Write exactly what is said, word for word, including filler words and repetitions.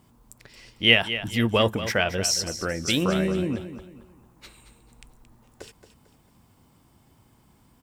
Yeah, yeah. You're welcome, welcome Travis. Travis. My brain's fried.